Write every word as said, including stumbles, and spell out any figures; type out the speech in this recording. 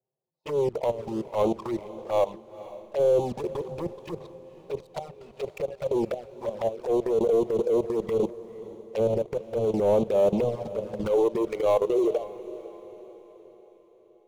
stayed on, on Greece. Um, and this just, this passage just kept coming back to my heart over and over and over again. And I kept going on, uh, no, no, we're moving on, we're moving on.